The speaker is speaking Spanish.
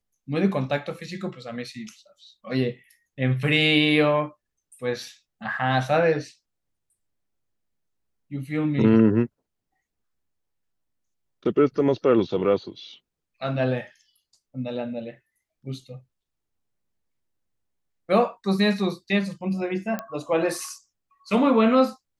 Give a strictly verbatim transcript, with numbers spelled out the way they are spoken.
muy de contacto físico, pues a mí sí, pues, ¿sabes? Oye, en frío, pues, ajá, ¿sabes? You feel me. Ujú. Se presta más para los abrazos. Ándale, ándale, ándale. Justo. Pero tú tienes tus, tienes tus puntos de vista, los cuales son muy buenos.